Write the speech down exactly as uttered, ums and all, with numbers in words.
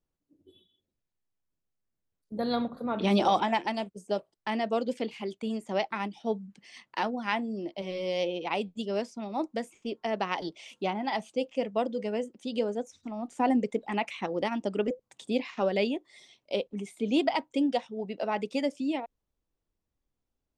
ده اللي انا مقتنعه بيه يعني اه الصراحه. انا انا بالظبط انا برضو في الحالتين سواء عن حب او عن آه عادي جواز صالونات بس يبقى بعقل. يعني انا افتكر برضو جواز في جوازات صالونات فعلا بتبقى ناجحه وده عن تجربه كتير حواليا. آه بس ليه بقى بتنجح وبيبقى بعد كده في